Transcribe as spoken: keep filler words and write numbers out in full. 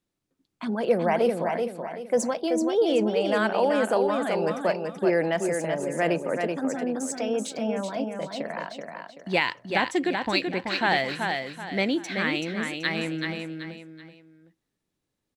And what you're And what ready you're for, ready for, because what you 'cause what you need may need not may always not always align with what align with you're what you're necessarily ready for. It necessarily ready depends for. on It the depends on the stage in your stage in life your that life you're that you're at. at. Yeah, Yeah, that's a good that's a point good point because because many many times times I'm I'm I'm